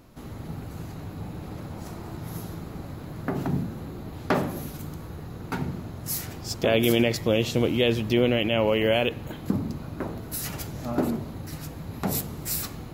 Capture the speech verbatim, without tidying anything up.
This guy give me an explanation of what you guys are doing right now while you're at it.